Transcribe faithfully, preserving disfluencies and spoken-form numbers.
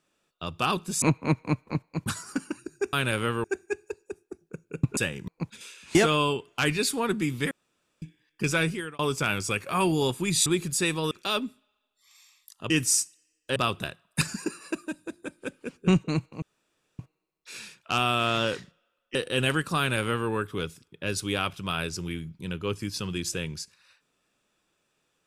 About the same I've ever same. Yep. So I just want to be very, because I hear it all the time. It's like, oh well, if we we could save all the um, it's about that. uh, and every client I've ever worked with, as we optimize and we you know go through some of these things,